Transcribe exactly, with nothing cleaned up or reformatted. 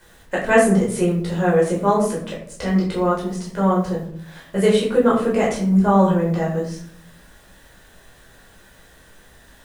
At present it seemed to her as if all subjects tended towards Mister Thornton, as if she could not forget him with all her endeavours.